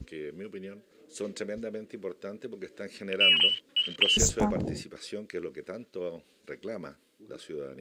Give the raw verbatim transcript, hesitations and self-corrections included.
que en mi opinión son tremendamente importantes porque están generando un proceso de participación que es lo que tanto reclama la ciudadanía.